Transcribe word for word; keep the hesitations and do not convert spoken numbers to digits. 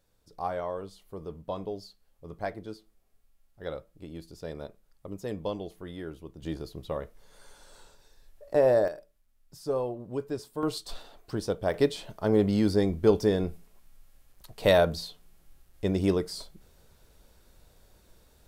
I Rs for the bundles of the packages. I gotta get used to saying that. I've been saying bundles for years with the G system, sorry. Uh, so with this first preset package, I'm going to be using built-in cabs in the Helix.